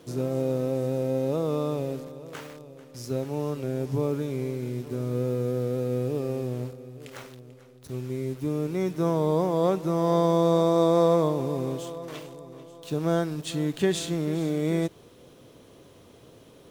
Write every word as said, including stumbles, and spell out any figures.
زد زمان بریدن تو میدونی داداش که من چی کشید